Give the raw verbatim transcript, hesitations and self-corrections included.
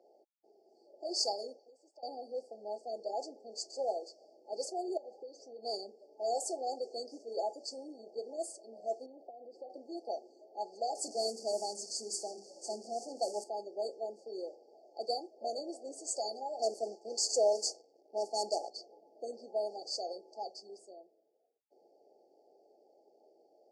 Hey Shelly, this is Diana here from Northland Dodge in Prince George. I just wanted to have a face to your name. I also wanted to thank you for the opportunity you've given us in helping you find your second vehicle. I have lots of grand caravans to choose from, so I'm confident that we'll find the right one for you. Again, my name is Lisa Steinhall, and I'm from Prince George, Northland Dodge. Thank you very much, Shelly. Talk to you soon.